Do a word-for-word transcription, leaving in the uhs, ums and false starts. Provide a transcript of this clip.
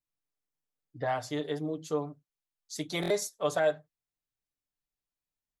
Ya, sí, es mucho. Si quieres, o sea,